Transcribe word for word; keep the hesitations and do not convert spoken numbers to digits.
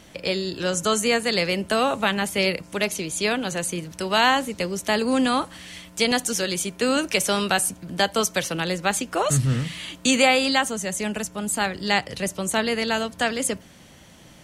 El, los dos días del evento van a ser pura exhibición, o sea, si tú vas y te gusta alguno, llenas tu solicitud, que son bas- datos personales básicos, uh-huh. y de ahí la asociación responsable, la responsable del adoptable se